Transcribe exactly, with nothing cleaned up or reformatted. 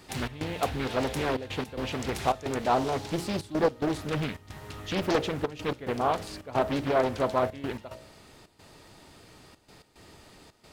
नहीं, अपनी गलतियां इलेक्शन कमीशन के खाते में डालना किसी सूरत दुरुस्त नहीं। चीफ इलेक्शन कमिश्नर के रिमार्क्स। कहा पीटीआई इंट्रा पार्टी